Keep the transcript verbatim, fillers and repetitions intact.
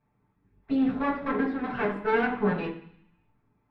بی خود خودتون رو خسته نکنید.